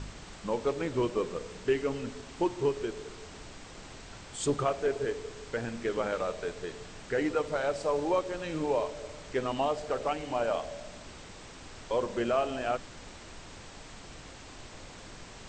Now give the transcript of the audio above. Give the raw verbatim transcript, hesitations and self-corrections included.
नौकर नहीं धोता था, बेगम खुद धोते थे, सुखाते थे, पहन के बाहर आते थे। कई दफा ऐसा हुआ कि नहीं हुआ कि नमाज का टाइम आया और बिलाल ने